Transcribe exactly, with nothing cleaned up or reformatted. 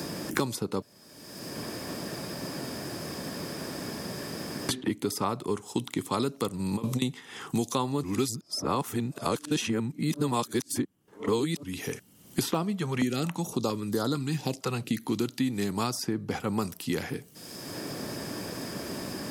کم سطح اقتصاد اور خود کفالت پر مبنی مقاومت روئی ہے۔ اسلامی جمہوریہ ایران کو خداوند عالم نے ہر طرح کی قدرتی نعمات سے بہرہ مند کیا ہے۔